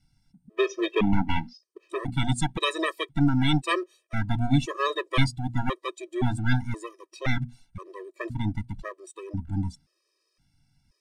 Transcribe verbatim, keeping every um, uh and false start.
this weekend movies. Okay, let's hope it doesn't affect the momentum, uh, but we wish you all the best with the work that you do as well as uh, the club, and uh, we're confident that the club will stay in the Bundesliga.